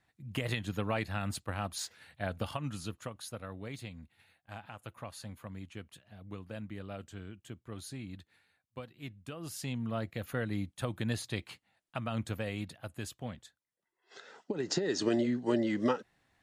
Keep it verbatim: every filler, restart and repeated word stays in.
get into the right hands, perhaps uh, the hundreds of trucks that are waiting uh, at the crossing from Egypt uh, will then be allowed to, to proceed. But it does seem like a fairly tokenistic amount of aid at this point. Well, it is when you when you match